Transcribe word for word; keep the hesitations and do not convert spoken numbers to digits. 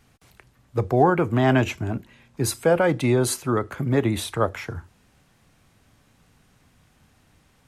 The Board of Management is fed ideas through a committee structure.